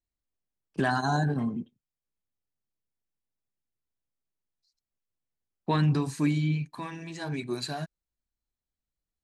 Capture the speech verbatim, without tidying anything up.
Claro, cuando fui con mis amigos a